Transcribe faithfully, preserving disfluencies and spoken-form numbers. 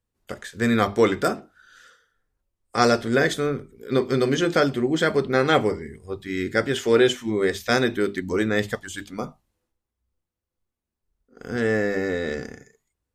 Εντάξει, δεν είναι απόλυτα, αλλά τουλάχιστον νο, νομίζω ότι θα λειτουργούσε από την ανάποδη. Ότι κάποιες φορές που αισθάνεται ότι μπορεί να έχει κάποιο ζήτημα, ε,